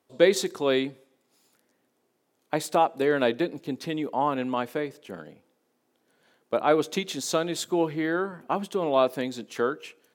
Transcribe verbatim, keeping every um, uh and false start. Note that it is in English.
Basically, I stopped there and I didn't continue on in my faith journey. But I was teaching Sunday school here. I was doing a lot of things at church.